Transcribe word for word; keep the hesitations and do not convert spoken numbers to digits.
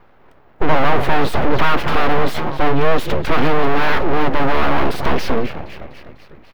The loafers and dark patterns were used for hanging out near the railway station.